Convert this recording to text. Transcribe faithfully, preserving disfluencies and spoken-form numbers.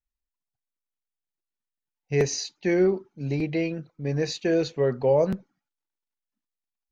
His two leading ministers were gone.